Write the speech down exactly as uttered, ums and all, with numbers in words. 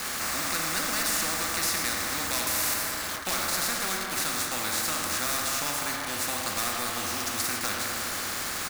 conta não é só do aquecimento global. Olha, sessenta e oito por cento dos paulistanos já sofrem com falta d'água nos últimos trinta anos.